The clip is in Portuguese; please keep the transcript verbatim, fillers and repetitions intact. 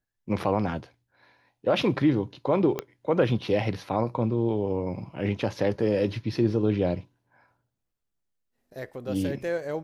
Não falam nada. Eu acho incrível que quando, quando a gente erra, eles falam, quando a gente acerta, é difícil eles elogiarem. É, quando E acerta é, é o